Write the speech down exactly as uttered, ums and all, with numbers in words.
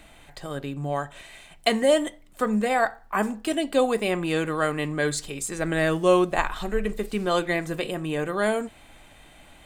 fertility more. And then from there, I'm going to go with amiodarone in most cases. I'm going to load that one hundred fifty milligrams of amiodarone.